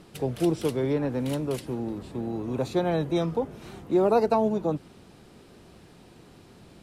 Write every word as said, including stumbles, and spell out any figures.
Concurso que viene teniendo su, su duración en el tiempo y de verdad que estamos muy contentos.